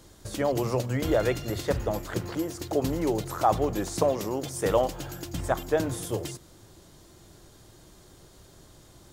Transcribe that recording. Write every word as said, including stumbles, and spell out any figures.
Aujourd'hui, avec les chefs d'entreprise commis aux travaux de cent jours selon certaines sources.